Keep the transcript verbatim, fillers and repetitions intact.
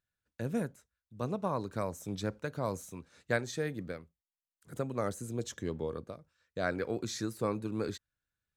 Evet, bana bağlı kalsın, cepte kalsın. Yani şey gibi, zaten bu narsizme çıkıyor bu arada. Yani o ışığı söndürme, ış